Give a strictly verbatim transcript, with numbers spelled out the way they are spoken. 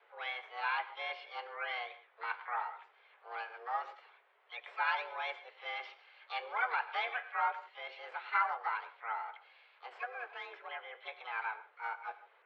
ways that I fish and rig my frogs. One of the most exciting ways to fish, and one of my favorite frogs to fish is a hollow body frog. And some of the things whenever you're picking out a, a, a